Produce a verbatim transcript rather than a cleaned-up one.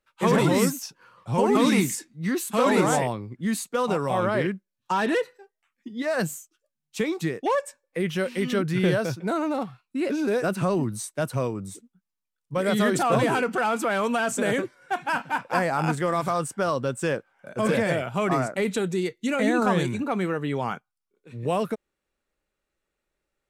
Hodies. Hodies. You spelled it wrong. You spelled it wrong, right. dude. I did? Yes. Change it. What? H O H O D E S? No, no, no. Yeah. This is it. That's Hodes. That's Hodes. But that's You're how telling me how to pronounce my own last name? Hey, I'm just going off how it's spelled. That's it. That's okay. It. Yeah, Hodies. Right. H O D. You know, you can, call me, you can call me whatever you want. Welcome.